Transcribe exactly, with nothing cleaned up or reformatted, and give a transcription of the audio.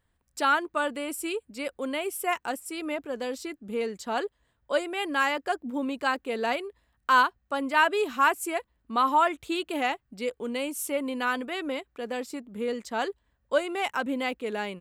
चान परदेसी, जे उन्नैस सए अस्सी मे प्रदर्शित भेल छल, ओहिमे नायकक भूमिका कयलनि आ पंजाबी हास्य माहौल ठीक है, जे उन्नैस सए निनानबे मे प्रदर्शित भेल छल, ओहिमे अभिनय कयलनि।